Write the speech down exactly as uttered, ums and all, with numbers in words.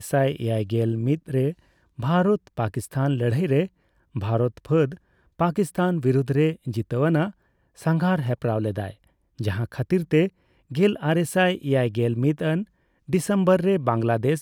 ᱥᱟᱭ ᱮᱭᱟᱭᱜᱮᱞ ᱢᱤᱛ ᱨᱮ ᱵᱷᱟᱨᱚᱛᱼᱯᱟᱠᱤᱥᱛᱷᱟᱱ ᱞᱟᱹᱲᱦᱟᱹᱭ ᱨᱮ ᱵᱷᱟᱨᱚᱛ ᱯᱷᱟᱹᱫᱽ ᱯᱟᱠᱤᱥᱛᱷᱟᱱ ᱵᱤᱨᱩᱫᱽ ᱨᱮ ᱡᱤᱛᱟᱹᱣ ᱟᱱᱟᱜ ᱥᱟᱸᱜᱷᱟᱨ ᱦᱮᱯᱨᱟᱣ ᱞᱮᱫᱟᱭ, ᱡᱟᱦᱟᱸ ᱠᱷᱟᱹᱛᱤᱨ ᱛᱮ ᱜᱮᱞᱟᱨᱮᱥᱟᱭ ᱮᱭᱟᱭᱜᱮᱞ ᱢᱤᱛ ᱟᱱ ᱰᱤᱥᱮᱢᱵᱚᱨ ᱨᱮ ᱵᱟᱝᱞᱟᱫᱮᱥ